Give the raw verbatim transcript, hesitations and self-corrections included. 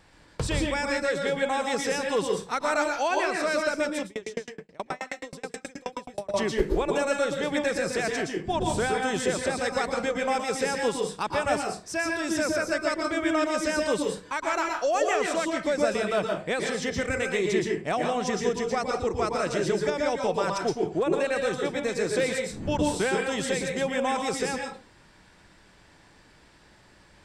cinquenta e dois mil e novecentos. Agora, olha só essa Mitsubishi. É uma L duzentos Triton. O ano dela é dois mil e dezessete. Por cento e sessenta e quatro mil e novecentos. Apenas cento e sessenta e quatro mil e novecentos. Agora, olha só que coisa linda. Esse Jeep Renegade é um Longitude quatro por quatro a diesel, câmbio automático. O ano dele é dois mil e dezesseis. Por cento e seis mil e novecentos.